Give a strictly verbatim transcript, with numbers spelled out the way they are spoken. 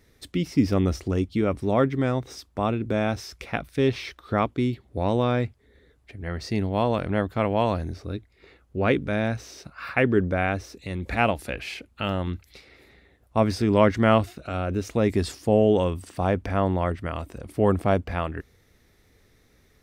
Species on this lake, you have largemouth, spotted bass, catfish, crappie, walleye, which I've never seen a walleye, I've never caught a walleye in this lake, white bass, hybrid bass, and paddlefish. Um, obviously largemouth, uh, this lake is full of five pound largemouth, four and five pounder.